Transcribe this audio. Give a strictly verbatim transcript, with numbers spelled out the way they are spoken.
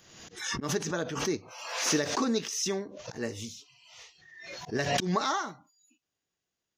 Mais en fait, c'est pas la pureté. C'est la connexion à la vie. La Touma,